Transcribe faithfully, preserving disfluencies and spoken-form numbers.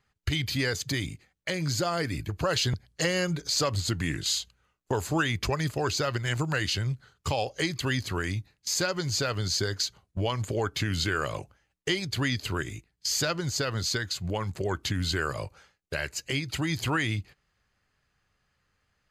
P T S D, anxiety, depression, and substance abuse. For free twenty-four seven information, call eight three three, seven seven six, one four two zero. eight three three, seven seven six, one four two zero. That's eight three three,